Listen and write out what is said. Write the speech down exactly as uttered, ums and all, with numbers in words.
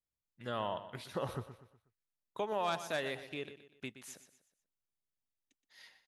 No, no. ¿Cómo vas a elegir pizza?